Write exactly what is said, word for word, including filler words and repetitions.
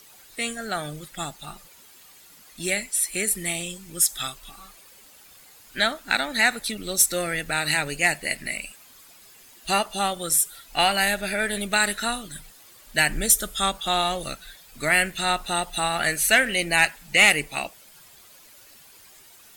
thing alone with Pawpaw. Yes, his name was Pawpaw. No, I don't have a cute little story about how he got that name. Pawpaw was all I ever heard anybody call him. Not Mister Pawpaw or Grandpa Pawpaw, and certainly not Daddy Pawpaw.